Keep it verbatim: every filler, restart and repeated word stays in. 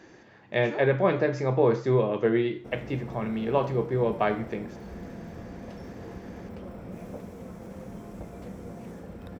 And at that point in time, Singapore was still a very active economy. A lot of people, people were buying things.